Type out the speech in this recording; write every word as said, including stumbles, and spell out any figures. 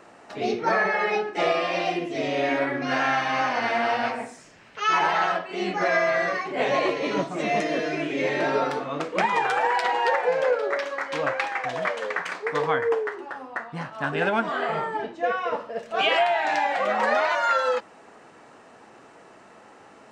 Happy birthday, dear Max. Happy birthday to you. Go hard. Yeah, down the other one. Good job. Yeah.